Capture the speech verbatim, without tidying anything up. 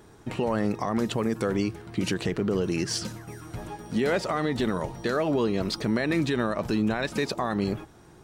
Employing Army twenty thirty future capabilities. U S Army General Darrell Williams, Commanding General of the United States Army,